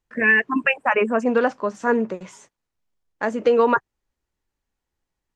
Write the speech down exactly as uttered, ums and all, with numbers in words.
Para compensar eso haciendo las cosas antes. Así tengo más.